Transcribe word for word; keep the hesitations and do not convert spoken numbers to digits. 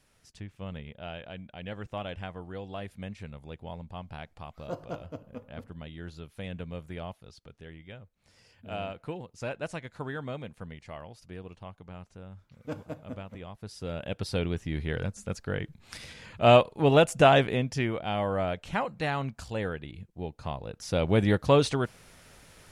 It's too funny. Uh, I I never thought I'd have a real life mention of Lake Wallenpaupack pop up uh, after my years of fandom of The Office, but there you go. Uh, cool. So that, that's like a career moment for me, Charles, to be able to talk about uh, about The Office uh, episode with you here. That's that's great. Uh, well, let's dive into our uh, countdown clarity, we'll call it. So whether you're close to re-